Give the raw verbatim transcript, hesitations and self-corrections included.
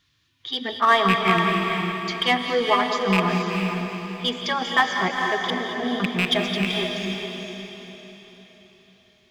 Keep an eye on him. To carefully watch someone. He's still a suspect, so keep a hold on him just in case.